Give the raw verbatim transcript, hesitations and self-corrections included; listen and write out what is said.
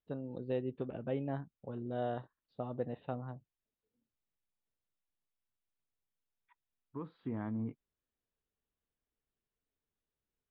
المؤذية دي تبقى باينة ولا صعب نفهمها؟ بص يعني